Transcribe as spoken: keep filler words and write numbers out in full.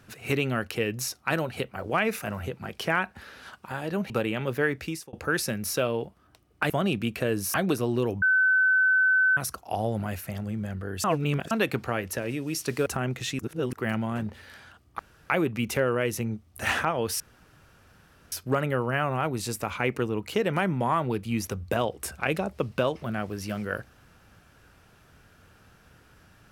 hitting our kids. I don't hit my wife. I don't hit my cat. I don't hit anybody. I'm a very peaceful person. So it's funny because I was a little ask all of my family members. Amanda could probably tell you, we used to go time because she lived with grandma, and I would be terrorizing the house, running around. I was just a hyper little kid, and my mom would use the belt. I got the belt when I was younger.